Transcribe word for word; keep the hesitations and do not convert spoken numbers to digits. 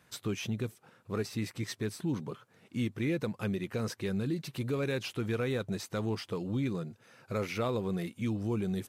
источников в российских спецслужбах, и при этом американские аналитики говорят, что вероятность того, что Уиллан, разжалованный и уволенный в